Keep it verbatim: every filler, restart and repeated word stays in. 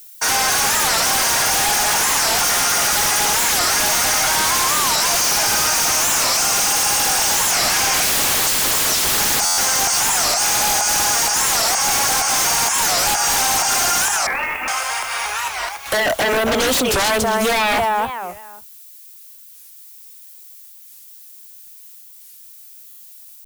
Elimination time, yeah. yeah.